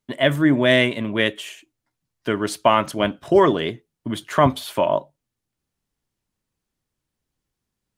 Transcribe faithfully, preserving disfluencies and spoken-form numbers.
in every way in which the response went poorly, it was Trump's fault.